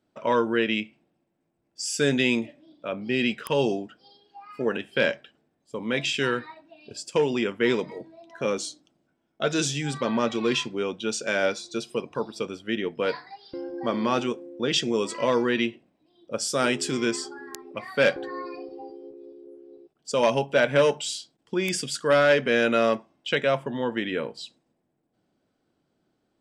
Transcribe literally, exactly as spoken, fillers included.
already sending a MIDI code for an effect. So make sure it's totally available, because I just use my modulation wheel just as just for the purpose of this video, but my modulation wheel is already assigned to this effect. So I hope that helps. Please subscribe and uh, check out for more videos.